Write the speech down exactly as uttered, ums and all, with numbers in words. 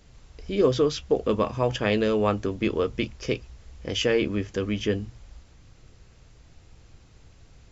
he also spoke about how China wants to build a big cake and share it with the region